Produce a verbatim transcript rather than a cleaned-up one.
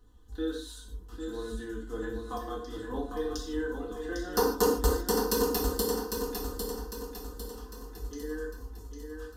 This, what this, you want to do is go ahead and pop out these roll pins here for the trigger.